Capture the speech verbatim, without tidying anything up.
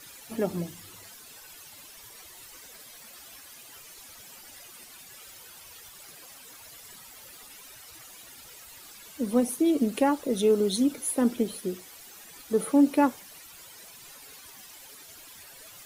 لقمة. Voici une carte géologique simplifiée. Le fond de carte